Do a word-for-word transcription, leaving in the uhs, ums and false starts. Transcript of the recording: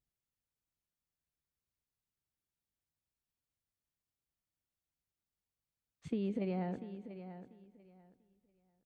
Sí, sería, sí, sería